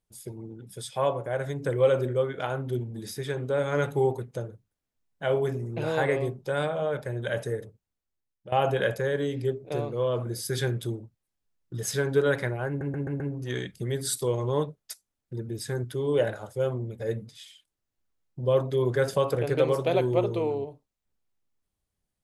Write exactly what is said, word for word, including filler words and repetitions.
في في اصحابك، عارف انت الولد اللي هو بيبقى عنده البلاي ستيشن ده؟ انا كو كنت انا اول اه حاجه اه جبتها كان الاتاري. بعد الاتاري جبت اللي اه هو بلاي ستيشن اتنين. البلاي ستيشن ده كان عندي كميه اسطوانات للبلاي ستيشن اتنين يعني حرفيا ما تعدش. برضو جت فتره كان كده بالنسبة لك برضو. برضو